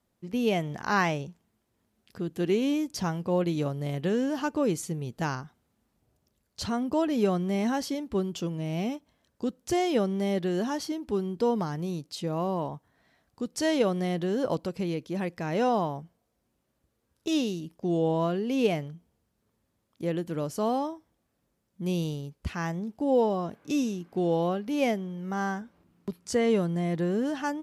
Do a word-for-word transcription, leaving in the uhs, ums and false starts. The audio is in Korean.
恋愛 그들이 장거리 연애를 하고 있습니다. 장거리 연애 하신 분 중에 국제 연애를 하신 분도 많이 있죠. 국제 연애를 어떻게 얘기할까요? 異国戀 예를 들어서 你談過異國戀嗎? 국제 연애를 한